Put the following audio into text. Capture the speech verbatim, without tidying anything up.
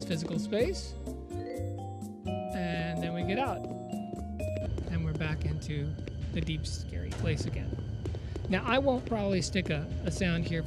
physical space. And then we get out. And we're back into the deep, scary place again. Now, I won't probably stick a, a sound here